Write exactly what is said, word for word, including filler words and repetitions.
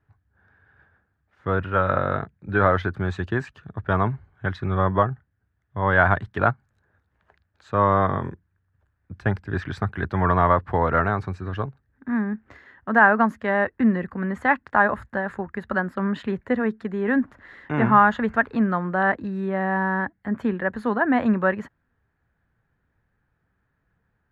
For uh, du har jo slitt mye psykisk opp igjennom, helt siden du var barn, og jeg har ikke det. Så tenkte vi skulle snakke litt om hvordan det er å være pårørende i en sånn situasjon. Mm. Og det er jo ganske underkommunisert. Det er jo ofte fokus på den som sliter, og ikke de rundt. Mm. Vi har så vidt vært innom det i uh, en tidligere episode med Ingeborg.